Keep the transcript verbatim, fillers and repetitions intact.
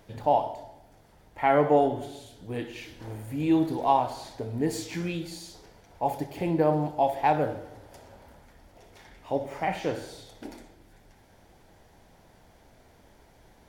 He taught parables which reveal to us the mysteries of the kingdom of heaven. How precious